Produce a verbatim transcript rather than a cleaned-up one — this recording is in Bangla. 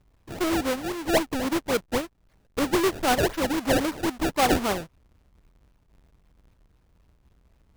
সেই রঙিন জল তৈরি করতে এগুলি সরাসরি জলে সিদ্ধ করা হয়।